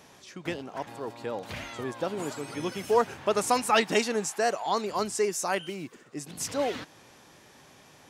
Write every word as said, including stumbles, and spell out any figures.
to get an up throw kill. So he's definitely what he's going to be looking for. But the Sun Salutation instead on the unsafe side B is still